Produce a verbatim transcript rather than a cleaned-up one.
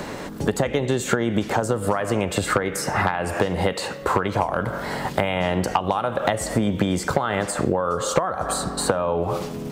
The tech industry, because of rising interest rates, has been hit pretty hard, and a lot of S V B's clients were startups. So